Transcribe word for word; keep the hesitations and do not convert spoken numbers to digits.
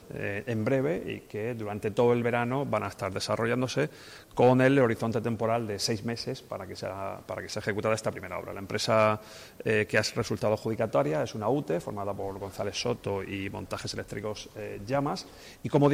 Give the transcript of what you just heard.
eh, en breve y que durante todo el verano van a estar desarrollándose con el horizonte temporal de seis meses para que sea, para que sea ejecutada esta primera obra. La empresa eh, que ha resultado adjudicataria es una U T E formada por González Soto y Montajes Eléctricos eh, Llamas y como